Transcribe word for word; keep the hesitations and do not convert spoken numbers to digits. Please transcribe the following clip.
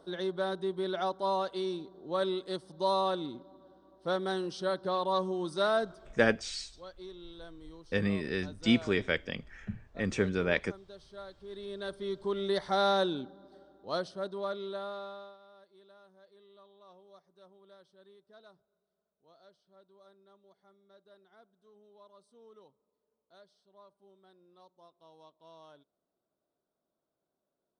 العباد بالعطاء والإفضال فمن شكره زاد. That's and is deeply affecting in terms of that. الشاكرين في كل حال وأشهد أن لا إله إلا الله وحده لا شريك له وأشهد أن محمدا عبده ورسوله أشرف من نطق وقال